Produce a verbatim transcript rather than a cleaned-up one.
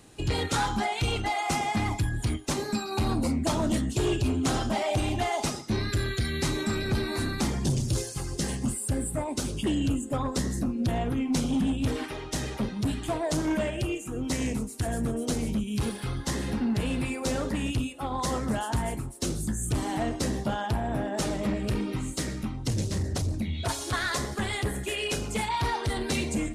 He's going to marry me. We can raise a little family. Maybe we'll be alright. It's a sacrifice. But my friends keep telling me to